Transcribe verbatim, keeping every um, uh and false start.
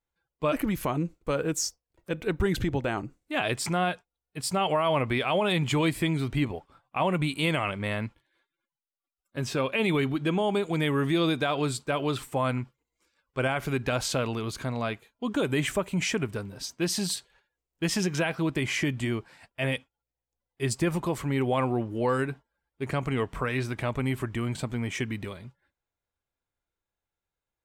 But it could be fun, but it's it, it brings people down. Yeah, it's not it's not where I want to be. I want to enjoy things with people. I want to be in on it, man. And so, anyway, the moment when they revealed it, that was that was fun. But after the dust settled, it was kind of like, well, good. They fucking should have done this. This is this is exactly what they should do. And it is difficult for me to want to reward the company or praise the company for doing something they should be doing.